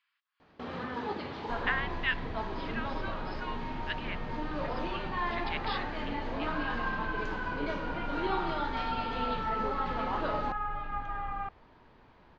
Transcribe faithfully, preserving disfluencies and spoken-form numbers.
And, uh, you know, so, so again, this whole projection is